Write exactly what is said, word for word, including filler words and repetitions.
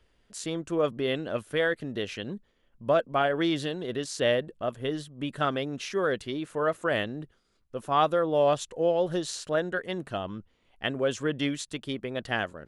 seemed to have been of fair condition, but by reason, it is said, of his becoming surety for a friend, the father lost all his slender income and was reduced to keeping a tavern.